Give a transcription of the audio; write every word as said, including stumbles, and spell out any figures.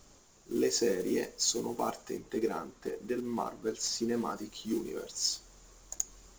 Le serie sono parte integrante del Marvel Cinematic Universe.